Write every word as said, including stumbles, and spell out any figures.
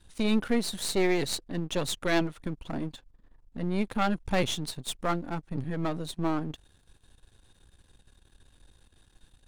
With the increase of serious and just ground of complaint, a new kind of patience had sprung up in her mother's mind.